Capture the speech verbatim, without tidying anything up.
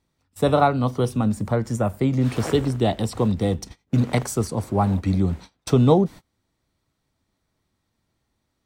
Several Northwest municipalities are failing to service their Eskom debt in excess of one billion dollars. To note,